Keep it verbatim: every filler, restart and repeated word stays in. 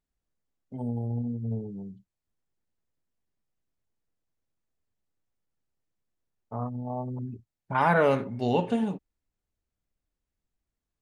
Hum, ah, cara, boa pergunta.